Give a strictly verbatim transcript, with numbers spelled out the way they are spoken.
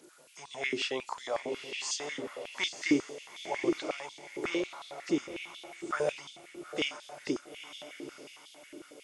inhalation C, P T, one more time, P T, finally P T.